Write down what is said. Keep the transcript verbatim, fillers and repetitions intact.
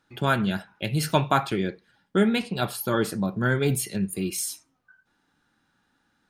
Tuanya and his compatriot were making up stories about mermaids and fays.